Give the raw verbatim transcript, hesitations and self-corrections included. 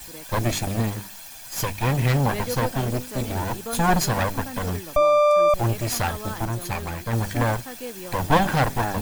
Audition second hand motorcycle विकतली चड सवाय पडटली, पूण ती सारकी करून सांबाळटा म्हटल्यार तो गोंय खार पडलो.